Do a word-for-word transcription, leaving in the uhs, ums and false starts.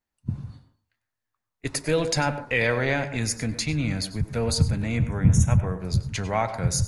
Its built-up area is continuous with those of the neighbouring suburb of Gerakas.